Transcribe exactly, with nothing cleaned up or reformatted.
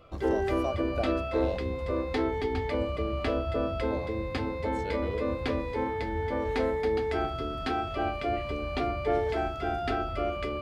Oh, fucking thanks, Paul. Oh, that's so good.